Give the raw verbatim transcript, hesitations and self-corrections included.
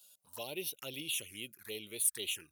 وارث علی شہید railway station